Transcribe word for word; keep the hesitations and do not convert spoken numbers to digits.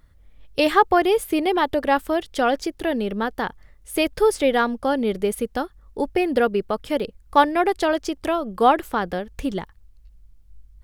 ଏହାପରେ ସିନେମାଟୋଗ୍ରାଫର ଚଳଚ୍ଚିତ୍ର ନିର୍ମାତା ସେଥୁ ଶ୍ରୀରାମଙ୍କ ନିର୍ଦ୍ଦେଶିତ 'ଉପେନ୍ଦ୍ର' ବିପକ୍ଷରେ କନ୍ନଡ଼ ଚଳଚ୍ଚିତ୍ର 'ଗଡ଼ଫାଦର' ଥିଲା ।